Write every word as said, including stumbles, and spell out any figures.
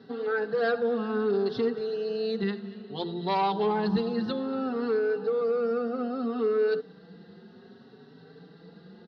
عذاب شديد والله عزيز ذو